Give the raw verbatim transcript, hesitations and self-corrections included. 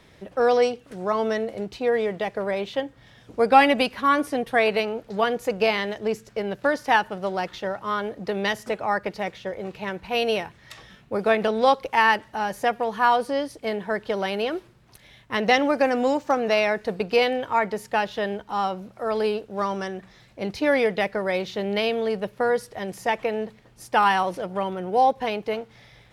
Early Roman interior decoration. We're going to be concentrating once again, at least in the first half of the lecture, on domestic architecture in Campania. We're going to look at uh, several houses in Herculaneum, and then we're going to move from there to begin our discussion of early Roman interior decoration, namely the first and second styles of Roman wall painting.